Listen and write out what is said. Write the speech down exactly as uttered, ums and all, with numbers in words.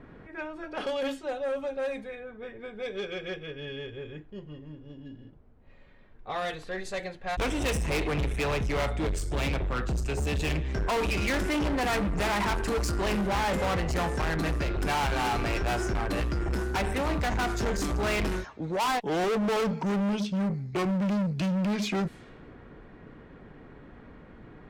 eight thousand dollars out of it, I did it. Alright, it's thirty seconds past. Don't you just hate when you feel like you have to explain a purchase decision? Oh, you're thinking that I that I have to explain why I bought a Gelfire Mythic. Nah, nah, mate, that's not it. I feel like I have to explain why. Oh my goodness, you bumbling dingus, you're...